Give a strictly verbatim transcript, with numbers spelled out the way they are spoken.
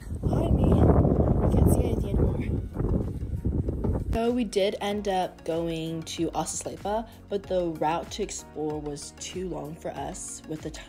behind me. I can't see anything anymore. So we did end up going to Asaslepa, but the route to explore was too long for us with the time